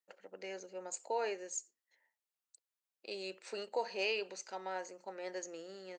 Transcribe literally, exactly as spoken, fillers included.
pra poder resolver umas coisas. E fui em correio buscar umas encomendas minhas.